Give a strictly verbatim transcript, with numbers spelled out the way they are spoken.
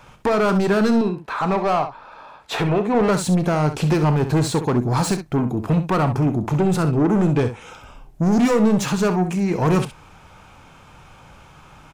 봄바람이라는 단어가 제목이 올랐습니다. 기대감에 들썩거리고 화색 돌고 봄바람 불고 부동산 오르는데 우려는 찾아보기 어렵습니다.